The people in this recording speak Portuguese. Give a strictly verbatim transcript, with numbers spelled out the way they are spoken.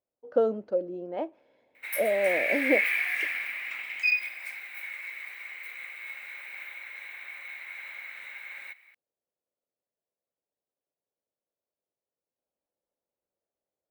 Canto ali, né. Eh